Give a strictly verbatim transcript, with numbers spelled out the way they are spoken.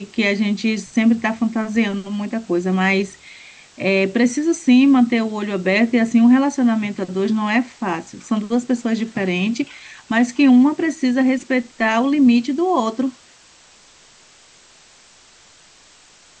que a gente sempre está fantasiando muita coisa, mas é preciso sim manter o olho aberto e assim um relacionamento a dois não é fácil. São duas pessoas diferentes, mas que uma precisa respeitar o limite do outro.